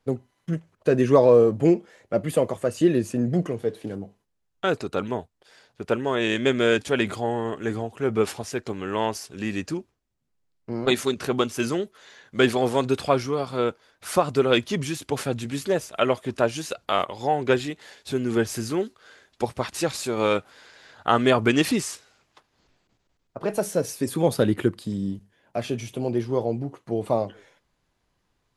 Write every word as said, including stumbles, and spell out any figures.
Donc, plus tu as des joueurs euh, bons, bah, plus c'est encore facile et c'est une boucle en fait finalement. Ouais, totalement. Totalement. Et même, euh, tu vois, les grands, les grands clubs français comme Lens, Lille et tout, quand Mhm. ils font une très bonne saison, bah, ils vont vendre deux, trois joueurs euh, phares de leur équipe juste pour faire du business. Alors que tu as juste à re-engager sur une nouvelle saison pour partir sur euh, un meilleur bénéfice. Après, ça, ça se fait souvent, ça, les clubs qui achètent justement des joueurs en boucle pour. Enfin,